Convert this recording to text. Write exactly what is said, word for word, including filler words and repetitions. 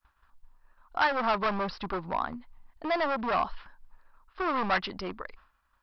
I will have one more stoup of wine, and then I will be off, for we march at daybreak."